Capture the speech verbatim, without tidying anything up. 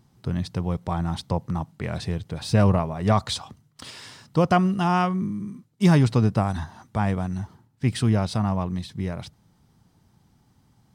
niin sitten voi painaa stop-nappia ja siirtyä seuraavaan jaksoon. Tuota, äh, ihan just otetaan päivän fiksu ja sanavalmis vieras.